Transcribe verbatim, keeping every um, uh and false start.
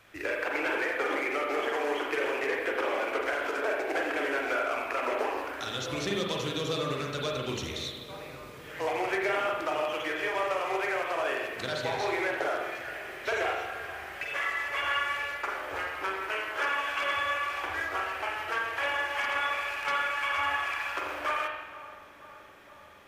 Caminant, eh? O sigui, no, no sé com ho sentireu en directe, però en tot cas anem caminant amb la por. En exclusiva pels oïdors de la noranta-quatre punt sis. La música de l'associació Banda de Música de Sabadell. Gràcies. Bon vulgui, mestre. Vinga.